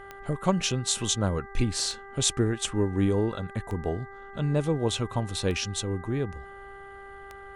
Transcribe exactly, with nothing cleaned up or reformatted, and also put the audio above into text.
Her conscience was now at peace, her spirits were real and equable, and never was her conversation so agreeable.